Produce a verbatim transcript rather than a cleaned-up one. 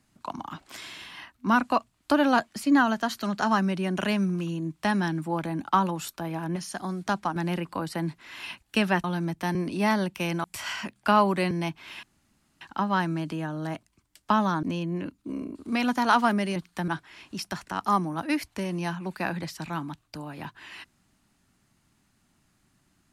Sarkomaa. Marko, todella sinä olet astunut Avainmedian remmiin tämän vuoden alusta ja näissä on tapana erikoisen kevät. Olemme tämän jälkeen kaudenne Avainmedialle palan, niin meillä täällä Avainmedia nyt tämä istahtaa aamulla yhteen ja lukea yhdessä Raamattua ja